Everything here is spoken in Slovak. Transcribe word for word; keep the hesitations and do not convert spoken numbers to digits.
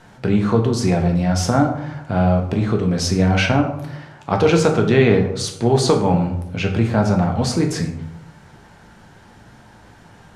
príchodu, zjavenia sa, príchodu Mesiáša. A to, že sa to deje spôsobom, že prichádza na oslici,